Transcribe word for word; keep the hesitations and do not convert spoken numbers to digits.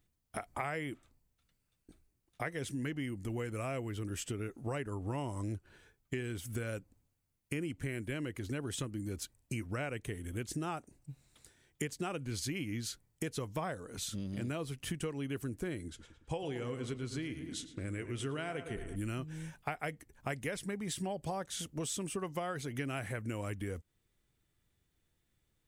I, I guess maybe the way that I always understood it, right or wrong, is that any pandemic is never something that's eradicated. It's not. It's not a disease. It's a virus, mm-hmm. and those are two totally different things. Polio is a disease, and it was eradicated, you know? Mm-hmm. I, I I guess maybe smallpox was some sort of virus. Again, I have no idea.